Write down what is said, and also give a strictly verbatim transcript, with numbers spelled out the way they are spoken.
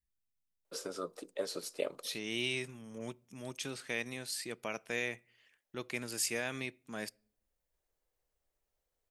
pues, en, su ti- en sus tiempos. Sí, mu- muchos genios y aparte lo que nos decía mi maestro